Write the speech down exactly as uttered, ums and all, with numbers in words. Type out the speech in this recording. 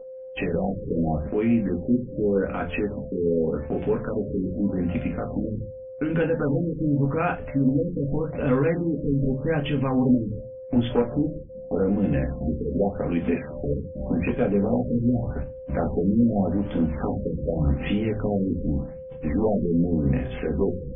geral, com apoio do tutor, acestul oricare se identifica cu încă de pe vreme când juca, Chiulescu a fost ready pentru ceea ce va urma. Un sportiv rămâne după viața lui de sport, începe adevărată viață. Dacă nu a avut în față ca în fiecare zi, ziua de mâine, să duc